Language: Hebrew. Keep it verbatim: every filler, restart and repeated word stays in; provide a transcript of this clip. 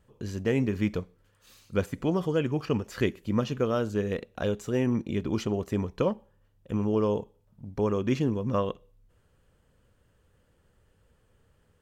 זה דני דוויטו. והסיפור מאחורי הליהוק שלו מצחיק, כי מה שקרה זה, היוצרים ידעו שהם רוצים אותו, הם אמרו לו, בוא לאודישן, והוא אמר,